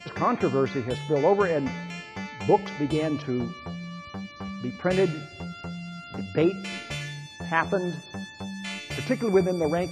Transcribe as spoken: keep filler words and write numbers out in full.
Controversy has spilled over, and books began to be printed. Debate happened, particularly within the ranks